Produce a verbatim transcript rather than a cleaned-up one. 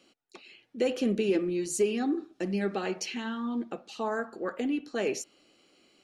They can be a museum, a nearby town, a park, or any place.